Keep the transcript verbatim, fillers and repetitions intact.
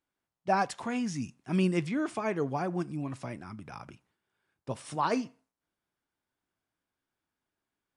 That's crazy. I mean, if you're a fighter, why wouldn't you want to fight in Abu Dhabi? The flight,